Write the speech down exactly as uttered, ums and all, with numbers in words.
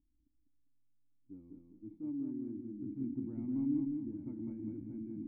So the summary is, this is the Brown moment. Yeah. We're talking about independence.